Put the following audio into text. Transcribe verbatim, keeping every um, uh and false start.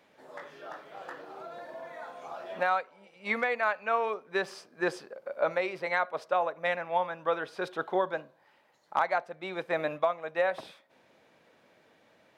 Now, you may not know this, this amazing apostolic man and woman, Brother Sister Corbin. I got to be with them in Bangladesh.